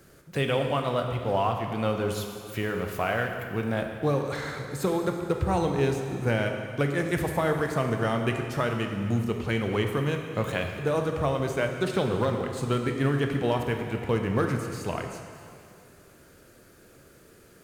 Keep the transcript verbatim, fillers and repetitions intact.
they don't want to let people off, even though there's fear of a fire? Wouldn't that... Well, so the, the problem is that, like, if, if a fire breaks out on the ground, they could try to maybe move the plane away from it. Okay. The other problem is that they're still on the runway, so the, in order to get people off, they have to deploy the emergency slides.